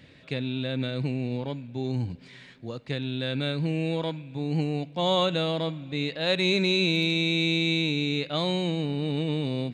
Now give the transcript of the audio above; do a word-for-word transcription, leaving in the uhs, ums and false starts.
كلمه ربه وكلمه ربه قال رب أرني أنظر